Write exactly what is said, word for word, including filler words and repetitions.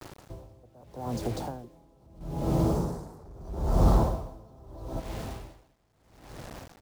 Thrawn's return.